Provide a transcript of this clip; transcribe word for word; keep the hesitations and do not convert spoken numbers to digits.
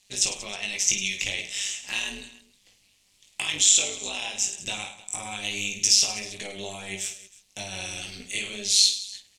let's talk about N X T U K. And I'm so glad that I decided to go live. Um, it was